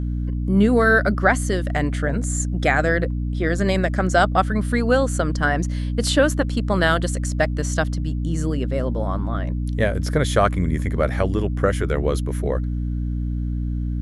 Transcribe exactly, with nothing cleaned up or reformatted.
Newer, aggressive entrants gathered. Here's a name that comes up, offering free will sometimes. It shows that people now just expect this stuff to be easily available online. Yeah, it's kind of shocking when you think about how little pressure there was before.